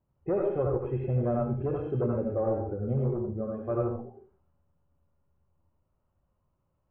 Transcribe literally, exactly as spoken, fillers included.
Pierwszy oto przysięgam i pierwszy będę dbał o wypełnienie umówionych warunków.